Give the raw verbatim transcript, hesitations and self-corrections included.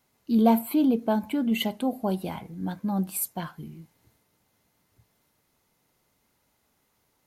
Il a fait les peintures du château royal, maintenant disparu.